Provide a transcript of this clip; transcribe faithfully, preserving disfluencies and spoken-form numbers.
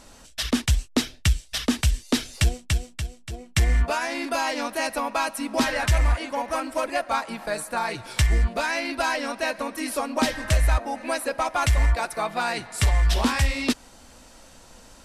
Bye bye en tête en bas, ti boy, y'a tellement y comprendre, faudrait pas y faire style. Boom bye bye en tête en ti son boy, écoutez sa boucle, moi c'est pas pas ton qu'à travail. Son boy.